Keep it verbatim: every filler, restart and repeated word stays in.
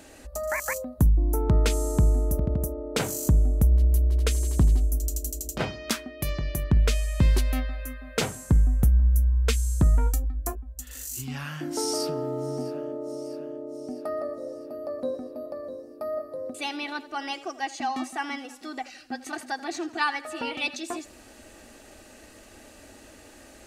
Семирот понекогаш е осамен и студен, но цврста држам правец и речи си